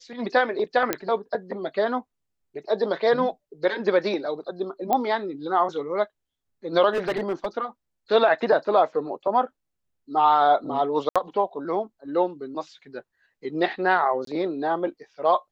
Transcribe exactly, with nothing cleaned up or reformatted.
الصين بتعمل ايه؟ بتعمل كده وبتقدم مكانه بتقدم مكانه براند بديل، او بتقدم. المهم يعني اللي انا عاوز اقوله لك ان الراجل ده جه من فتره، طلع كده طلع في مؤتمر مع مع الوزراء بتوعه كلهم، قال لهم بالنص كده ان احنا عاوزين نعمل اثراء